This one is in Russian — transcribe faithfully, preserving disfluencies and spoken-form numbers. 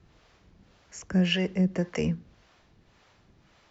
скажи это ты